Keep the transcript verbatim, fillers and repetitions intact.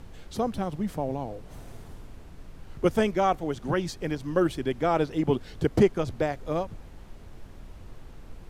Sometimes we fall off. But thank God for his grace and his mercy that God is able to pick us back up.